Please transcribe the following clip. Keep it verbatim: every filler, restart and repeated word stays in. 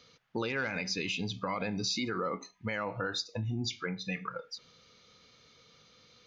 Later annexations brought in the Cedarroak, Marylhurst, and Hidden Springs neighborhoods.